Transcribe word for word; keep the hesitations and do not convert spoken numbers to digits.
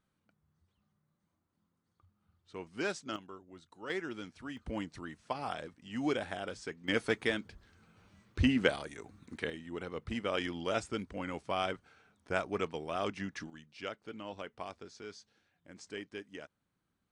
So if this number was greater than three point three five, you would have had a significant p-value. Okay, you would have a p-value less than zero point zero five. That would have allowed you to reject the null hypothesis and state that, yes,